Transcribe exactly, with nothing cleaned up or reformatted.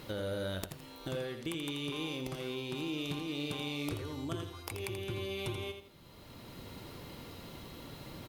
அடிமை உமக்கே